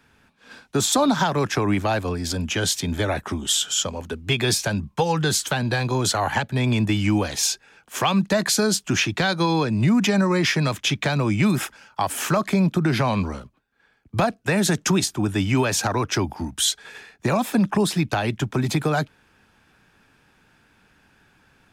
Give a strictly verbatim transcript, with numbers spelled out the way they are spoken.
The Son Jarocho revival isn't just in Veracruz. Some of the biggest and boldest fandangos are happening in the U S. From Texas to Chicago, a new generation of Chicano youth are flocking to the genre. But there's a twist with the U S Jarocho groups. They're often closely tied to political activities.